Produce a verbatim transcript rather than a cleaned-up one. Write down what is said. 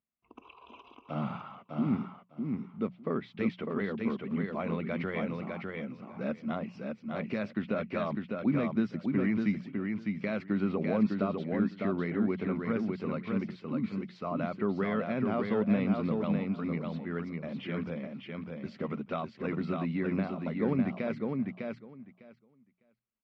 Ah, mm, mm, the first taste of rare bourbon you finally got your hands on. That's nice. That's nice. At Caskers dot com, we make this experience easy. Caskers is a one-stop spirits curator with an impressive selection of exclusive, sought-after, rare, and household names in the realm of premium spirits and champagne. Discover the top flavors of the year now by going to Caskers.